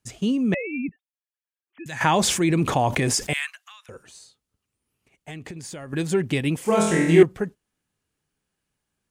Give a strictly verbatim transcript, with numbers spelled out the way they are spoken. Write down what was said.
he made to the House Freedom Caucus and others. And conservatives are getting frustrated. You're